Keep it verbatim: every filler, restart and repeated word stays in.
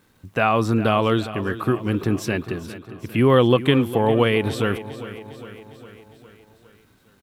one thousand dollars in recruitment incentives if you are looking for a way to serve